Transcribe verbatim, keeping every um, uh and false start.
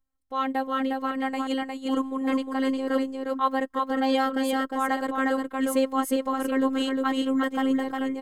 பாண்டவானிலவானனையில் முன்னணி கலைஞரும் அவருக்கு அவரையாக பாடகர்களும் இசைவாசிப்பவர்களுமே அதில் உள்ள கலைஞர்